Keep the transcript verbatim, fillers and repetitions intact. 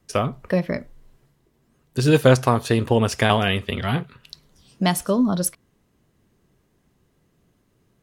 Start? Go for it. This is the first time I've seen Paul Mescal or anything, right? Mescal, I'll just...